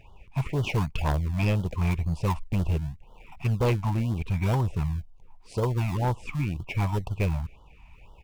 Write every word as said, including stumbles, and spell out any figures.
After a short time, the man declared himself beaten, and begged leave to go with him, so they all three travelled together.